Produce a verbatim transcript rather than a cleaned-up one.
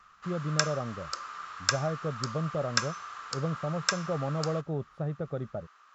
ଆଜିର ଦିନର ରଙ୍ଗ, ଯାହା ଏକ ଜୀବନ୍ତ ରଙ୍ଗ ଏବଂ ସମସ୍ତଙ୍କ ମନୋବଳକୁ ଉତ୍ସାହିତ କରିପାରେ।